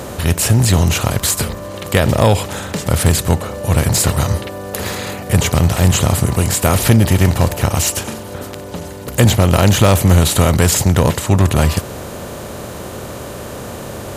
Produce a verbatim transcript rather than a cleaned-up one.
Rezension schreibst. Gern auch bei Facebook oder Instagram. Entspannt einschlafen übrigens, da findet ihr den Podcast. Entspannt einschlafen hörst du am besten dort, wo du gleich